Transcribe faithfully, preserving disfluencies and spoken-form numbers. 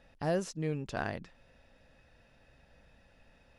as noontide.